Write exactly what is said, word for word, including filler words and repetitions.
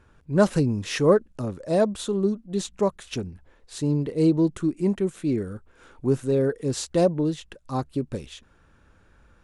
Nothing short of absolute destruction seemed able to interfere with their established occupation.